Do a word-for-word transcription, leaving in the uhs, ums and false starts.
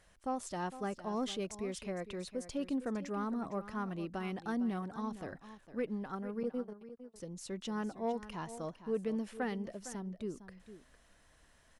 Falstaff, like all Shakespeare's characters, was taken from a drama or comedy by an unknown author, written on a really person, Sir John Oldcastle, who had been the friend of some duke.